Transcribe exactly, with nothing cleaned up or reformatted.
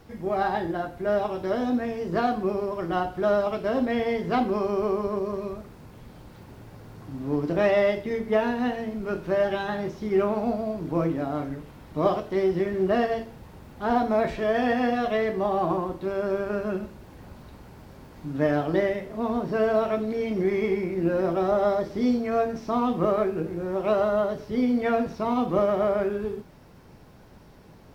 Vois la fleur de mes amours, la fleur de mes amours. Voudrais-tu bien me faire un si long voyage, porter une lettre à ma chère aimante? Vers les onze heures minuit, le rossignol s'envole, le rossignol s'envole.